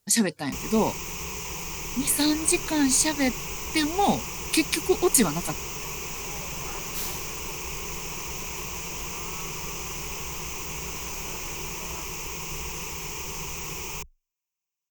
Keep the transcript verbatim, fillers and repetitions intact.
喋ったんやけど、に、さんじかん喋っても、結局オチはなかった。